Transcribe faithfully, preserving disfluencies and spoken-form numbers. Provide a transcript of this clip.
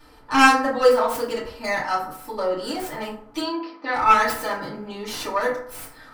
Um, the boys also get a pair of floaties, and I think there are some new shorts